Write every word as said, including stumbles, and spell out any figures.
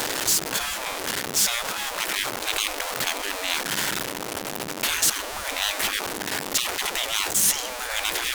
เพิ่มซื้อเพิ่มนะครับที่ดินดูดไขมันเนี่ยแค่สองหมื่นเองครับจากปกติเนี่ยสี่หมื่นนะครับ